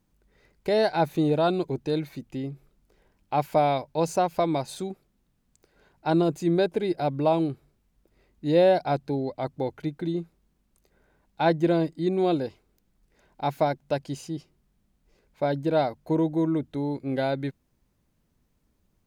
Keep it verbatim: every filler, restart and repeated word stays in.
Ke afiran otel fiti afa osa famasu anantimetri ablang ye atou akpo krikri ajran inuale afa takisi fajra korogo lutu ngabi